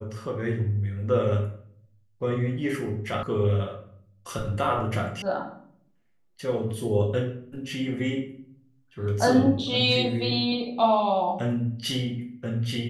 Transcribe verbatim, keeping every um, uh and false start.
特别有名的关于艺术展个很大的展厅，是 叫做 N G V，就是字母 N G V，N G V，哦，N G N G